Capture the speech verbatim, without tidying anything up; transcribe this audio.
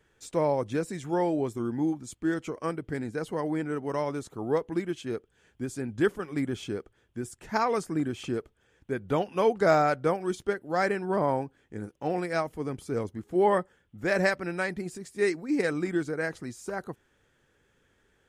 stall. Jesse's role was to remove the spiritual underpinnings. That's why we ended up with all this corrupt leadership, this indifferent leadership, this callous leadership that don't know God, don't respect right and wrong, and is only out for themselves. Before that happened in nineteen sixty-eight, we had leaders that actually sacrificed.